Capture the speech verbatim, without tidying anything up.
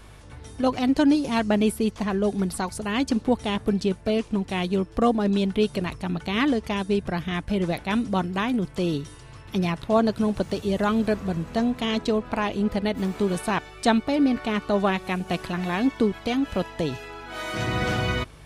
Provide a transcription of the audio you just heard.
លោក Anthony Albanese ថាលោកមិនសោកស្ដាយចំពោះការពន្យាពេលក្នុងការយល់ព្រមឲ្យមានរាជគណៈកម្មការលើការវាយប្រហារភេរវកម្មបនដាយនោះទេអាជ្ញាធរនៅក្នុងប្រទេសអ៊ីរ៉ង់រឹតបន្តឹងការចូលប្រើអ៊ីនធឺណិតនិងទូរស័ព្ទចាំពេលមានការតវ៉ាកាន់តែខ្លាំងឡើងទូទាំងប្រទេស